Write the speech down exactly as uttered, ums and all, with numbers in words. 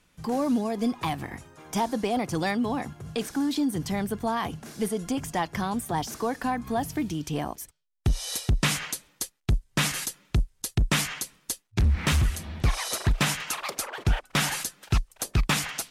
Gore more than ever. Tap the banner to learn more. Exclusions and terms apply. Visit dix.com slash scorecard plus for details.